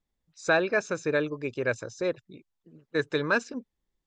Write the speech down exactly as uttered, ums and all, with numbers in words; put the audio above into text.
salgas a hacer algo que quieras hacer. Y desde el más sim-